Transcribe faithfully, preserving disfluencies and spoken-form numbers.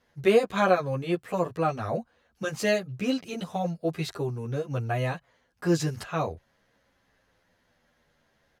बे भारा न'नि फ्ल'र प्लानआव मोनसे बिल्ट-इन ह'म अफिसखौ नुनो मोननाया गोजोनथाव।